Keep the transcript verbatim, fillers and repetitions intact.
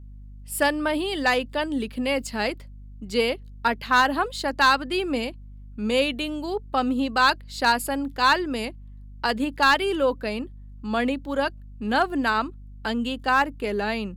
Sanamahi lichen लिखने छथि जे अठारहम शताब्दीमे मेइडिंगु पम्हीबाक शासनकालमे अधिकारीलोकनि मणिपुरक नव नाम अङ्गीकार कयलनि।